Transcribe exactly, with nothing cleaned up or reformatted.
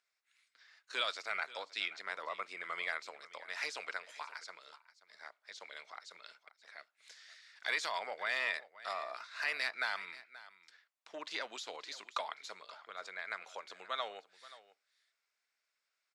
คือเราจะถนัดโต๊ะจีนใช่ไหมแต่ว่าบางทีเนี่ยมันมีการส่งในโต๊ะเนี่ยให้ส่งไปทางขวาเสมอนะครับให้ส่งไปทางขวาเสมอนะครับอันที่สองบอกว่าเอ่อให้แนะนำผู้ที่อาวุโสที่สุดก่อนเสมอเวลาจะแนะนำคนสมมุติว่าเรา